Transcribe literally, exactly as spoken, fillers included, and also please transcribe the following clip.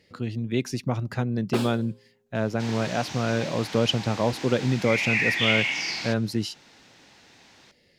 Weg sich machen kann, indem man, äh, sagen wir mal, erst mal aus Deutschland heraus oder in Deutschland erst mal, ähm, sich